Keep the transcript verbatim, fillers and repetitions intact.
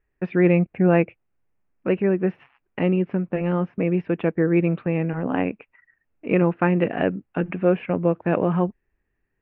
just reading through like like you're like this, I need something else, maybe switch up your reading plan or like, you know, find a, a devotional book that will help